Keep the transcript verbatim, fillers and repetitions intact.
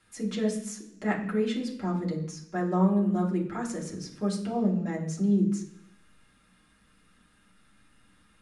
suggests that gracious providence, by long and lovely processes forestalling man's needs,